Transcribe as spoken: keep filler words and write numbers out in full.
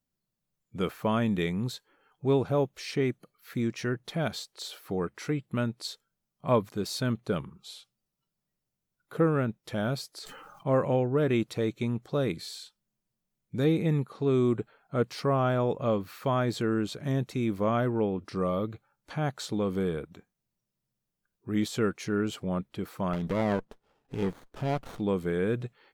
The findings will help shape future tests for treatments of the symptoms. Current tests are already taking place. They include a trial of Pfizer's antiviral drug Paxlovid. Researchers want to find out if Paxlovid